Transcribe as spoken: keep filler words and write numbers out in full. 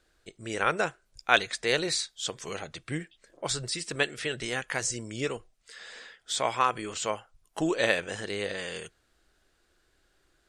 Miranda, Alex Telles, som for øvrigt har debut, og så den sidste mand, vi finder, det er Casimiro. Så har vi jo så, hvad hedder det,